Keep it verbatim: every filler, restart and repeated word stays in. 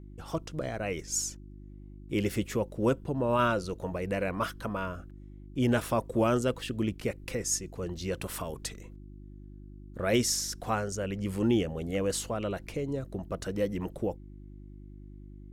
Hotuba ya rais ilifichua kuwepo mawazo kwamba idara ya mahakama inafaa kuanza kushughulikia kesi kwa njia tofauti. Rais kwanza alijivunia mwenyewe swala la Kenya kumpata jaji mkuu